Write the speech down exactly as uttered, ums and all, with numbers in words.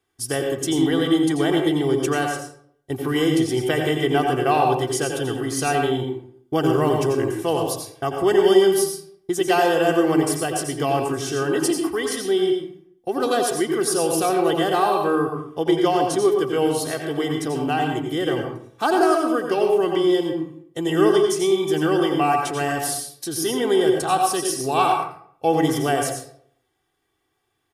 is that the team really didn't do anything to address in free agency. In fact, they did nothing at all with the exception of re-signing one of their own, Jordan Phillips. Now, Quinnen Williams, he's a guy that everyone expects to be gone for sure, and it's increasingly, over the last week or so, sounding like Ed Oliver will be gone too if the Bills have to wait until nine to get him. How did Oliver go from being in the early teens and early mock drafts to seemingly a top six lock over these last